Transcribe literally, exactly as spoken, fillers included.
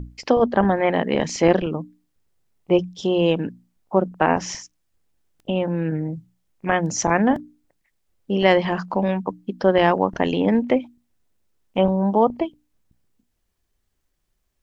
visto otra manera de hacerlo, de que cortas em, manzana y la dejas con un poquito de agua caliente en un bote